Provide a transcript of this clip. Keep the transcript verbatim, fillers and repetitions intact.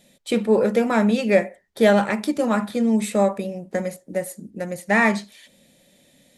Tipo, eu tenho uma amiga que ela. Aqui tem uma, aqui no shopping da minha, dessa- da minha cidade.